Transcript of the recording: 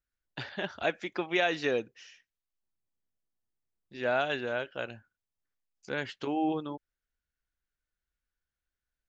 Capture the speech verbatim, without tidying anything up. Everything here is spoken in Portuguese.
Aí fica viajando. Já, já, cara. Transtorno.